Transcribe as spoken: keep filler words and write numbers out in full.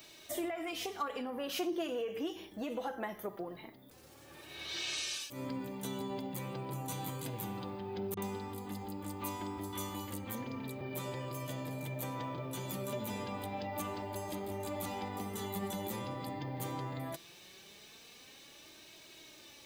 Industrialisation और innovation के लिए भी ये बहुत महत्वपूर्ण है।